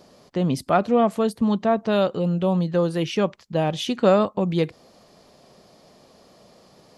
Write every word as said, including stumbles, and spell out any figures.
Temis patru a fost mutată în două mii douăzeci și opt, dar și că obiect